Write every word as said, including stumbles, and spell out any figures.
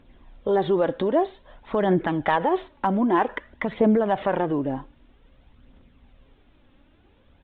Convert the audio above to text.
Les obertures foren tancades amb un arc que sembla de ferradura.